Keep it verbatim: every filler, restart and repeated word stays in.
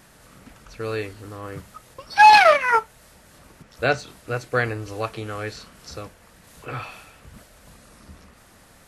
It's really annoying. That's that's Brandon's lucky noise. So. Ugh.